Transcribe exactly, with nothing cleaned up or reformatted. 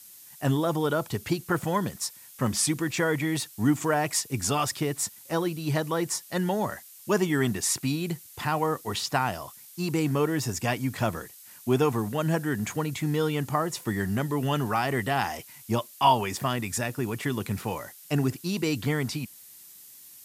And level it up to peak performance from superchargers, roof racks, exhaust kits, L E D headlights, and more. Whether you're into speed, power, or style, eBay Motors has got you covered. With over one hundred twenty-two million parts for your number one ride or die, you'll always find exactly what you're looking for. And with eBay Guaranteed...